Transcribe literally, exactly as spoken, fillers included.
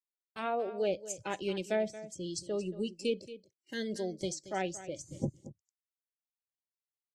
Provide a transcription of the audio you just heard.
our wits at university so we could handle this crisis.